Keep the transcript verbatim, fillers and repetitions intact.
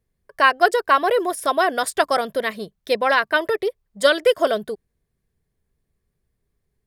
କାଗଜ କାମରେ ମୋ ସମୟ ନଷ୍ଟ କରନ୍ତୁ ନାହିଁ! କେବଳ ଆକାଉଣ୍ଟଟି ଜଲ୍‌ଦି ଖୋଲନ୍ତୁ!